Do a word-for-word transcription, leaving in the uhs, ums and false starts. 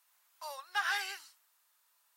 Oh nein!